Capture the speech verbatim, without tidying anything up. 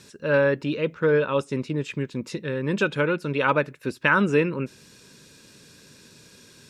äh, die April aus den Teenage Mutant äh, Ninja Turtles und die arbeitet fürs Fernsehen und